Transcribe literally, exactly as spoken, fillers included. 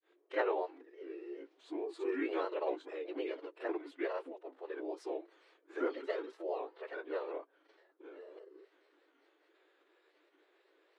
kan de, så, så är det ju inga andra lag som hänger med. Då kan de spela fotboll på nivå som väldigt, väldigt få andra kan de göra.